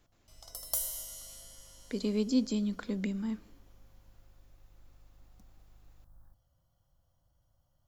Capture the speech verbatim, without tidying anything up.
переведи денег любимой